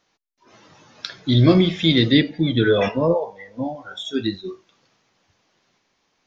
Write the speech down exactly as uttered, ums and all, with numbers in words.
Ils momifient les dépouilles de leurs morts mais mangent ceux des autres.